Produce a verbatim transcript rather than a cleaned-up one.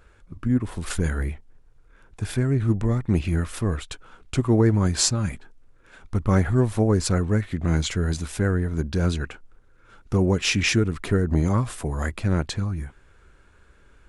a beautiful fairy. The fairy who brought me here first took away my sight, but by her voice I recognized her as the fairy of the desert, though what she should have carried me off for I cannot tell you.